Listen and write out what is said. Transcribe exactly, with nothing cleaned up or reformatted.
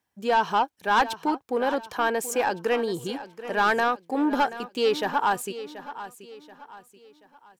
द्याः राजपूत पुनरुत्थानस्य अग्रणीः राणा कुम्भ इत्येषः आसीत्।